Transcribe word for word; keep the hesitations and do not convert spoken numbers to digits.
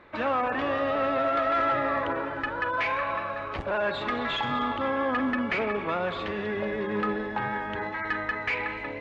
সুগন্ধ বাসে